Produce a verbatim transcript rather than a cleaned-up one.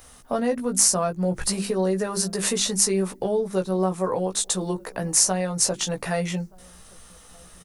On Edward's side, more particularly, there was a deficiency of all that a lover ought to look and say on such an occasion.